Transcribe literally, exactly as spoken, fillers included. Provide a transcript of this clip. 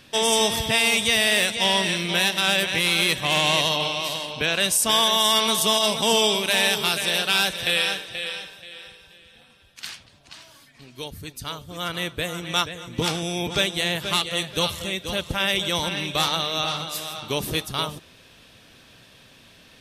اخته ام ابیها برسان ظهور حضرت گفتن به محبوبه حق دخت پیامبر گفتن